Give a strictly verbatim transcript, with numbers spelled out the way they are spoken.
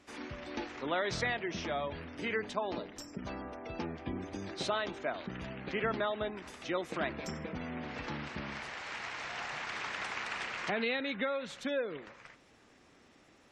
The Larry Sanders Show, Peter Tolan. Seinfeld, Peter Melman, Jill Franken. And the Emmy goes to